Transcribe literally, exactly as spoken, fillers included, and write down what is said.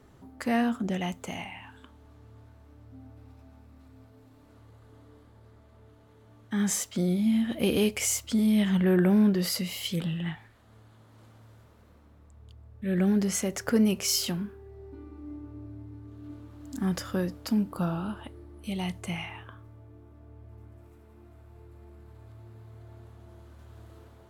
cœur de la terre. Inspire et expire le long de ce fil, le long de cette connexion entre ton corps et la terre.